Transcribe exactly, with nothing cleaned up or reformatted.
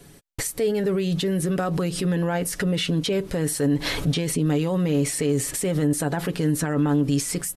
Staying in the region, Zimbabwe Human Rights Commission chairperson Jesse Mayome says seven South Africans are among the six